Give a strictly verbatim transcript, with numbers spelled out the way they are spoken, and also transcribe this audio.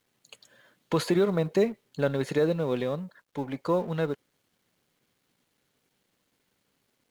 Posteriormente, la Universidad de Nuevo León publicó una versión